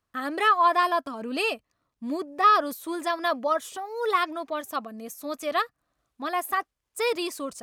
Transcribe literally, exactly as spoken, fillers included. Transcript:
हाम्रा अदालतहरूले मुद्दाहरू सुल्झाउन वर्षौँ लाग्नुपर्छ भन्ने सोचेर मलाई साँच्चै रिस उठ्छ।